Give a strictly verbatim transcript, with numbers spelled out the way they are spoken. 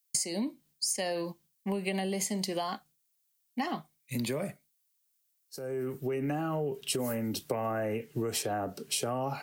assume. So we're going to listen to that now. Enjoy. So we're now joined by Rushab Shah,